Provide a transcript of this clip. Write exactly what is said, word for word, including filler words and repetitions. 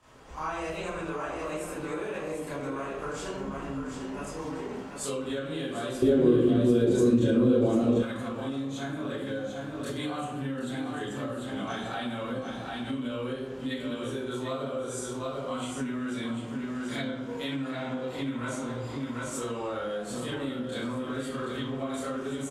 I, I think I'm in the right place to do it. I think I'm the right person. The right person. That's what we're doing. So, do you have any advice for people that just in general that want to open a company in China, like a China, like being an entrepreneur in China? Very tough. You know, I, I know it. I, I do know it. Nick knows it. There's a lot of us. There's a lot of entrepreneurs and entrepreneurs kind of in and around in and wrestling, in and wrestling. So, uh, so do you have any general advice for people who want to start a business?